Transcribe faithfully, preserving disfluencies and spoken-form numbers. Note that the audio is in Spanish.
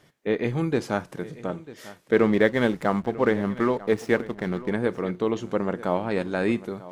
e- es un desastre total. Pero mira que en el campo, por ejemplo, es cierto que no tienes de pronto los supermercados allá al ladito,